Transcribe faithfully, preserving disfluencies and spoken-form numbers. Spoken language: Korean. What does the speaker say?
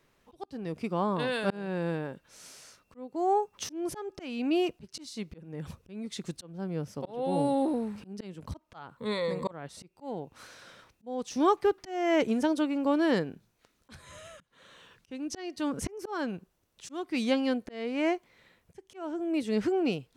똑같았네요, 키가. 네. 네. 그리고 중삼 때 이미 백칠십이었네요. 백육십구 점 삼이었어가지고 굉장히 좀 컸다는 네. 걸 알 수 있고, 뭐 중학교 때 인상적인 거는 굉장히 좀 생소한 중학교 이 학년 때의 특기와 흥미 중에 흥미.